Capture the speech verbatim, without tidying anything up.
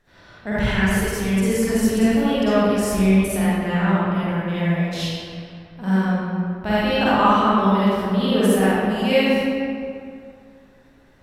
our past experiences, because we definitely don't experience that now in our marriage. Um, but I think the aha moment for me was that we give